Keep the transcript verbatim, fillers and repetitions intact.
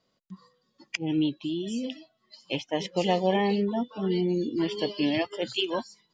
Permitir, estás colaborando con nuestro primer objetivo